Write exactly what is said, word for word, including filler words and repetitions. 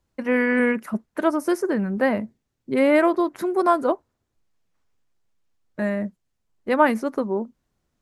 를 곁들여서 쓸 수도 있는데 얘로도 충분하죠? 네. 얘만 있어도 뭐.